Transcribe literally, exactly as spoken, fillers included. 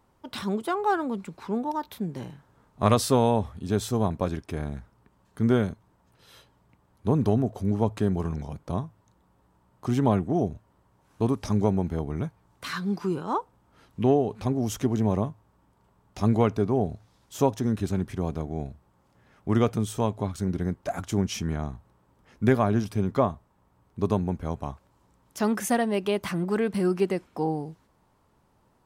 당구장 가는 건 좀 그런 것 같은데. 알았어. 이제 수업 안 빠질게. 근데 넌 너무 공부밖에 모르는 것 같다. 그러지 말고 너도 당구 한번 배워볼래? 당구요? 너 당구 우습게 보지 마라. 당구할 때도 수학적인 계산이 필요하다고. 우리 같은 수학과 학생들에겐 딱 좋은 취미야. 내가 알려줄 테니까 너도 한번 배워봐. 전 그 사람에게 당구를 배우게 됐고